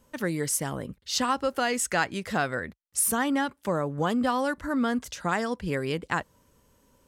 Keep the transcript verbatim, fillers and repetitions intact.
Whatever you're selling, Shopify's got you covered. Sign up for a one dollar per month trial period at